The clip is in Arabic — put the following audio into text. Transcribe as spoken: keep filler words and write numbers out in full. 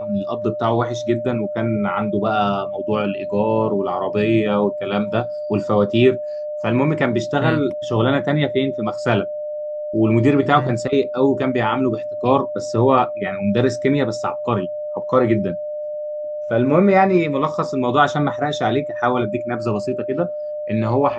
الاب بتاعه وحش جدا، وكان عنده بقى موضوع الايجار والعربيه والكلام ده والفواتير. فالمهم كان امم. بيشتغل شغلانه تانية فين، في مغسله. والمدير بتاعه كان امم. سيء قوي، وكان بيعامله باحتكار، بس هو يعني مدرس كيمياء بس عبقري، عبقري جدا. فالمهم يعني ملخص الموضوع عشان ما احرقش عليك، احاول اديك نبذه بسيطه كده. ان هو